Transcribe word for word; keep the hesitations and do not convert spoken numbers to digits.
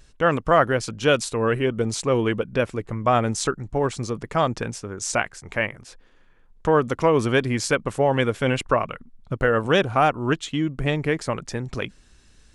During the progress of Judd's story, he had been slowly but deftly combining certain portions of the contents of his sacks and cans. Toward the close of it, he set before me the finished product, a pair of red-hot, rich-hued pancakes on a tin plate.